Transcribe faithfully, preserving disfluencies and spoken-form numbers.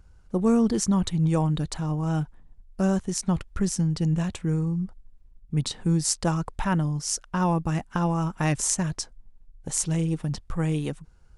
The world is not in yonder tower, earth is not prisoned in that room, mid whose dark panels, hour by hour, I have sat, the slave and prey of